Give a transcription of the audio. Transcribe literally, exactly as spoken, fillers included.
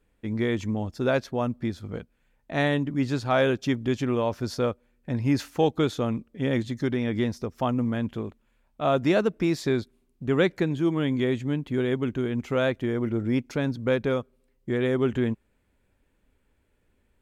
engage more. So that's one piece of it. And we just hired a chief digital officer, and he's focused on executing against the fundamentals. Uh, the other piece is direct consumer engagement. You're able to interact, you're able to read trends better, you're able to